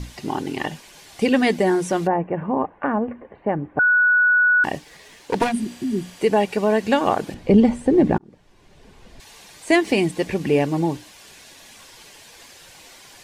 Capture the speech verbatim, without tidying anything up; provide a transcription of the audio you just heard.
utmaningar. Till och med den som verkar ha allt kämpar. Och den som inte verkar vara glad är ledsen ibland. Sen finns det problem och mot